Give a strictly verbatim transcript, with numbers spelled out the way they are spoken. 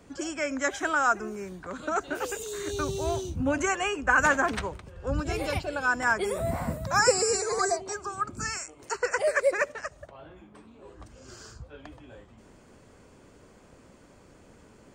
ठीक है, इंजेक्शन लगा दूंगी इनको। वो मुझे नहीं, दादा जान को, वो मुझे इंजेक्शन लगाने आ गई इतनी जोर से।